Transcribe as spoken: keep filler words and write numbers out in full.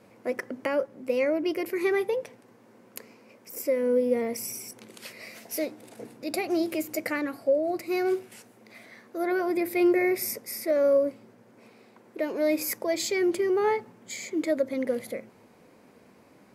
like about there would be good for him, I think. So we gotta, so the technique is to kind of hold him a little bit with your fingers, so you don't really squish him too much until the pin goes through.